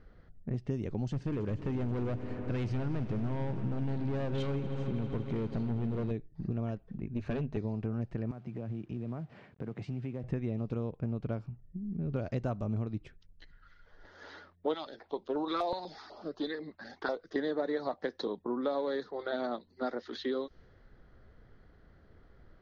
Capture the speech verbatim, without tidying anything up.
Este día, ¿cómo se celebra este día en Huelva tradicionalmente? No, no en el día de hoy, sino porque estamos viéndolo de, de una manera diferente, con reuniones telemáticas y, y demás. Pero ¿qué significa este día en otro, en otra, en otra etapa, mejor dicho? Bueno, por, por un lado tiene, tiene varios aspectos. Por un lado es una, una reflexión